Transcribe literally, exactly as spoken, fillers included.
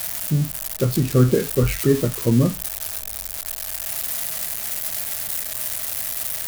dass ich heute etwas später komme.